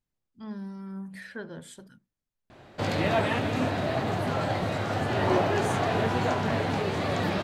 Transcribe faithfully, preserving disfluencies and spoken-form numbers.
嗯，是的，是的。